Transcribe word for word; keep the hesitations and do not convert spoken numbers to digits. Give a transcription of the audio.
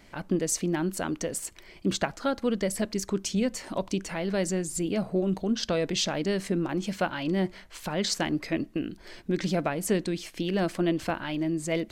Daten des Finanzamtes. Im Stadtrat wurde deshalb diskutiert, ob die teilweise sehr hohen Grundsteuerbescheide für manche Vereine falsch sein könnten, möglicherweise durch Fehler von den Vereinen selbst.